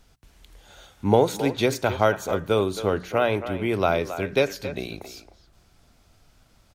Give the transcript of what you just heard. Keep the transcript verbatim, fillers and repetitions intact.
Mostly just the hearts of those who are trying to realize their destinies.